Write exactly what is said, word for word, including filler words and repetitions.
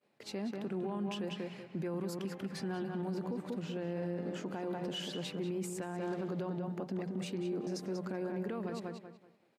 który łączy białoruskich profesjonalnych muzyków, którzy szukają też dla siebie miejsca i nowego domu po tym, jak musieli ze swojego kraju emigrować.